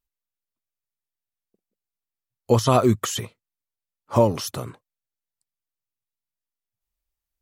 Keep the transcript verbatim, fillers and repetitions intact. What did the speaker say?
Osa yksi. Holston.